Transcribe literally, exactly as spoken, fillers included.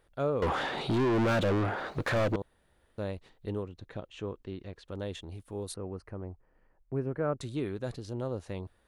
Oh, you, madam, the Cardinal, say, in order to cut short the explanation he foresaw was coming. With regard to you, that is another thing.